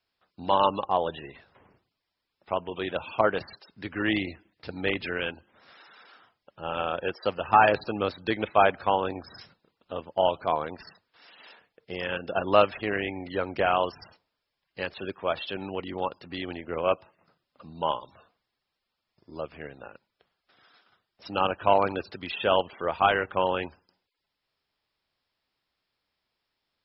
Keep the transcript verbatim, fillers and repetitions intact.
momology. Probably the hardest degree to major in. Uh, it's of the highest and most dignified callings of all callings. And I love hearing young gals answer the question, what do you want to be when you grow up? A mom. Love hearing that. It's not a calling that's to be shelved for a higher calling.